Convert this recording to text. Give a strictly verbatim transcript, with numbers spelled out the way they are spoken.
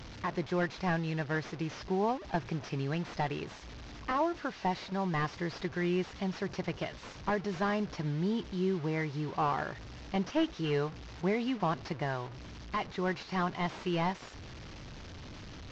at the Georgetown University School of Continuing Studies. Our professional master's degrees and certificates are designed to meet you where you are and take you where you want to go. At Georgetown S C S,